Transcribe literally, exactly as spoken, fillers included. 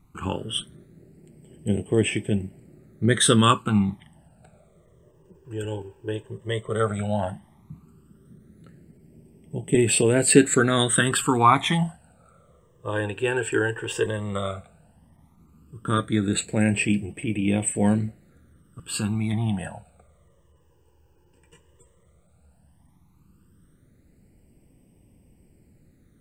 holes. And of course you can mix them up and, you know, make, make whatever you want. Okay, so that's it for now. Thanks for watching. Uh, and again, if you're interested in uh, a copy of this plan sheet in P D F form, send me an email.